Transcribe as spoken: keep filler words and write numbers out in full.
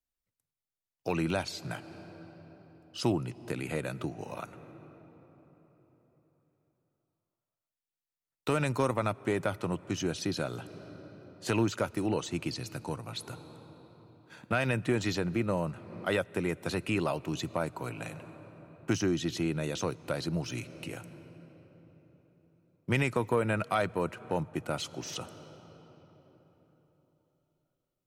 Oli läsnä. Suunnitteli heidän tuhoaan. Toinen korvanappi ei tahtonut pysyä sisällä. Se luiskahti ulos hikisestä korvasta. Nainen työnsi sen vinoon, ajatteli, että se kiilautuisi paikoilleen. Pysyisi siinä ja soittaisi musiikkia. Minikokoinen iPod pomppi taskussa.